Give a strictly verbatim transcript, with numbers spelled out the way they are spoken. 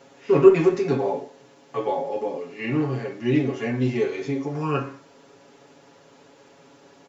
No, don't even think about about about you know building a family here. I say come on.